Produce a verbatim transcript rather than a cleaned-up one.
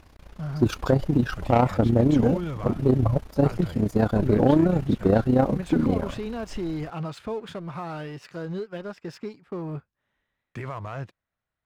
Sie sprechen die Sprache Mende und leben hauptsächlich in Sierra Leone, Liberia und Guinea. Men så går du senere til Anders Fogh, som har skrevet ned, hvad der skal ske på... Det var meget